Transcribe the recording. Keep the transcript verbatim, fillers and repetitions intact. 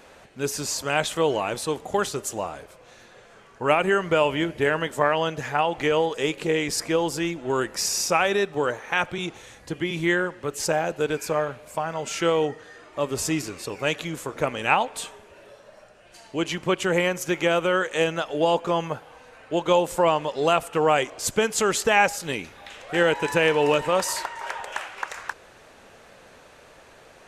This is Smashville Live, so of course it's live. We're out here in Bellevue. Darren McFarland, Hal Gill, A K A Skillsy. We're excited. We're happy to be here, but sad that it's our final show of the season. So thank you for coming out. Would you put your hands together and welcome, we'll go from left to right, Spencer Stastny here at the table with us.